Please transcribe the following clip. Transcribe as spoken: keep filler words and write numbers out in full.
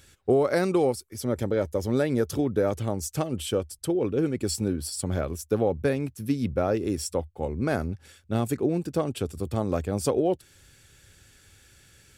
Och ändå, som jag kan berätta, som länge trodde att hans tandkött tålde hur mycket snus som helst. Det var Bengt Wiberg i Stockholm. Men när han fick ont i tandköttet och tandläkaren sa åt